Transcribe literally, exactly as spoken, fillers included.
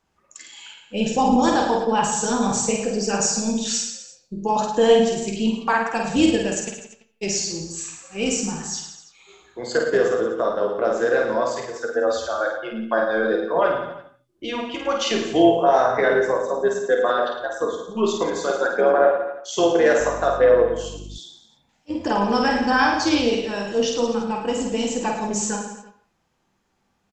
informando a população acerca dos assuntos importantes e que impactam a vida das pessoas. É isso, Márcio? Com certeza, deputada. O prazer é nosso em receber a senhora aqui no painel eletrônico. E o que motivou a realização desse debate nessas duas comissões da Câmara sobre essa tabela do SUS? Então, na verdade, eu estou na presidência da comissão